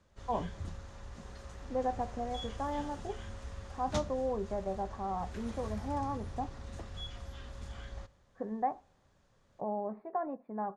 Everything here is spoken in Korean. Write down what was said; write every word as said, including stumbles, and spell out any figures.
어, 내가 다 계획을 짜야 하고, 가서도 이제 내가 다 인솔을 해야 하니까. 근데, 어, 시간이 지나고,